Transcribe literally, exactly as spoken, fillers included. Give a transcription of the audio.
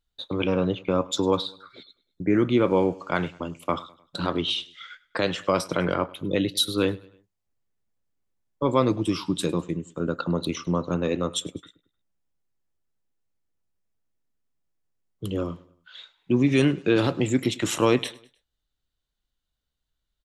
Das haben wir leider nicht gehabt, sowas. Biologie war aber auch gar nicht mein Fach. Da habe ich keinen Spaß dran gehabt, um ehrlich zu sein. Aber war eine gute Schulzeit auf jeden Fall. Da kann man sich schon mal dran erinnern zurück. Ja. Du, Vivian, äh, hat mich wirklich gefreut.